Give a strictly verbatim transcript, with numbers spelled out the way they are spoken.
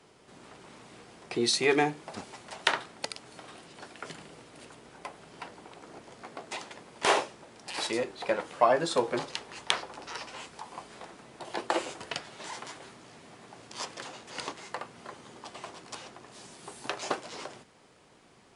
Can you see it, man? See it? Just gotta pry this open.